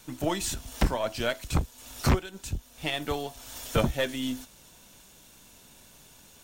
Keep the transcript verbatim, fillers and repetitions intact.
voice project couldn't handle the heavy